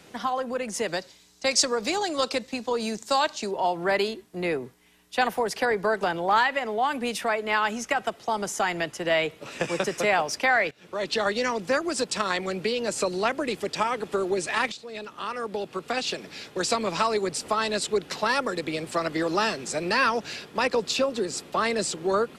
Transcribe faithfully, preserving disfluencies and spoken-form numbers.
Hollywood exhibit takes a revealing look at people you thought you already knew. Channel four's Kerry Berglund live in Long Beach right now. He's got the plum assignment today with details. Kerry. Right, Jar. You know, there was a time when being a celebrity photographer was actually an honorable profession, where some of Hollywood's finest would clamor to be in front of your lens. And now, Michael Childers' finest work